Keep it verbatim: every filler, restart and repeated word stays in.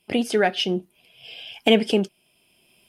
Preet's direction, and it became